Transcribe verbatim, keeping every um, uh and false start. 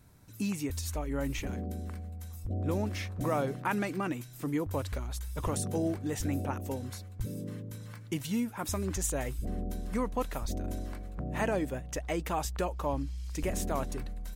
easier to start your own show. Launch, grow, and make money from your podcast across all listening platforms. If you have something to say, you're a podcaster. Head over to acast dot com to get started